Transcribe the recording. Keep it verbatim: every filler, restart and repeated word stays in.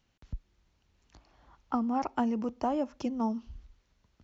омар алибутаев кино